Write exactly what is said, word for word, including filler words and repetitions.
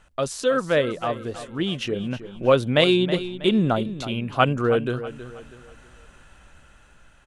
A survey of this region was made in nineteen hundred.